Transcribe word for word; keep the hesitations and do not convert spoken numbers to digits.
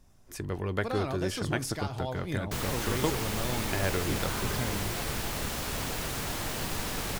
való beköltözésre megszakadtak a keleti kapcsolatok, erről vitatkozik.